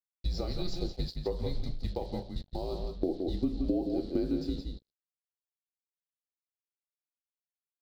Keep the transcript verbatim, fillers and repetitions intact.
Designers have been struggling to keep up with demand for even more amenity.